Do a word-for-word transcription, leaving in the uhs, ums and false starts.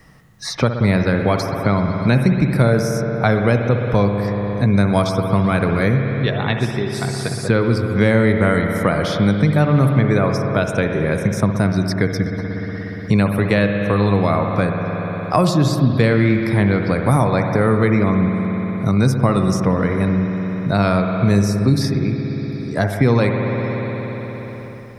struck me as I watched the film. And I think because I read the book and then watched the film right away. Yeah, I did the exact same thing. So it was very, very fresh. And I think, I don't know if maybe that was the best idea. I think sometimes it's good to, you know, forget for a little while. But I was just very kind of like, wow, like they're already on, on this part of the story. And uh, Miss Lucy, I feel like